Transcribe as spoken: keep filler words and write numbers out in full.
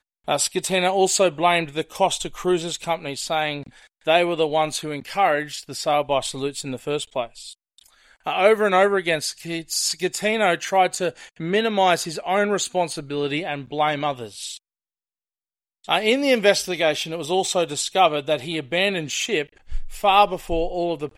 Uh, Schettino also blamed the Costa Cruises Company, saying they were the ones who encouraged the sale by Salutes in the first place. Uh, over and over again, Schettino tried to minimise his own responsibility and blame others. Uh, in the investigation, it was also discovered that he abandoned ship far before all of the